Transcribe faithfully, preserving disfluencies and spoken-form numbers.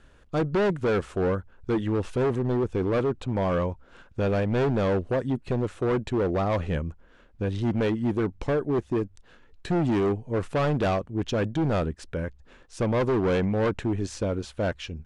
I beg, therefore, that you will favor me with a letter tomorrow, that I may know what you can afford to allow him, that he may either part with it to you, or find out, which I do not expect, some other way more to his satisfaction.